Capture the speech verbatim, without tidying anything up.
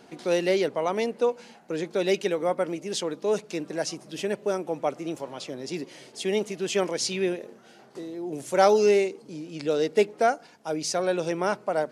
Proyecto de ley al Parlamento, proyecto de ley que lo que va a permitir sobre todo es que entre las instituciones puedan compartir información. Es decir, si una institución recibe eh, un fraude y, y lo detecta, avisarle a los demás para